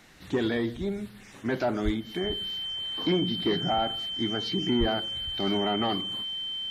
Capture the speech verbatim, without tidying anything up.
και λέγειν μετανοείται ήγγι και γάρ η βασιλεία των ουρανών.